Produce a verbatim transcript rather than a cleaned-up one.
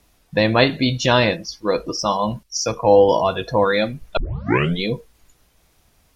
They Might Be Giants wrote the song "Sokol Auditorium" about you.